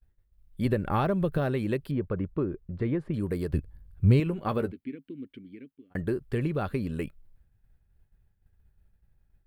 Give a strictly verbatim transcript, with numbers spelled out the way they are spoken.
இதன் ஆரம்பகால இலக்கிய பதிப்பு ஜெயசியுடையது, மேலும் அவரது பிறப்பு மற்றும் இறப்பு ஆண்டு தெளிவாக இல்லை.